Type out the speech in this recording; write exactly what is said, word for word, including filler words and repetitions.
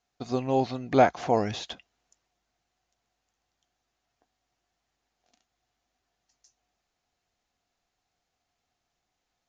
of the northern Black Forest.